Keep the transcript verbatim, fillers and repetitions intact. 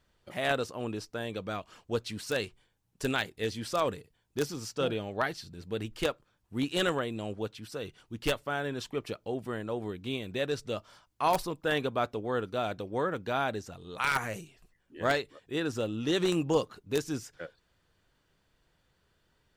had us on this thing about what you say tonight, as you saw that. This is a study on righteousness, but he kept reiterating on what you say. We kept finding the scripture over and over again. That is the awesome thing about the word of God. The word of God is alive, yeah. right? It is a living book. This is,